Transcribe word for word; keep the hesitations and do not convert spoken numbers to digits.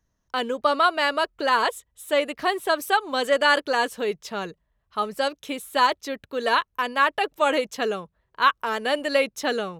अनुपमा मैमक क्लास सदिखन सबसँ मजेदार क्लास होइत छल। हमसभ खिस्सा, चुटकुला आ नाटक पढ़ैत छलहुँ आ आनन्द लैत छलहुँ।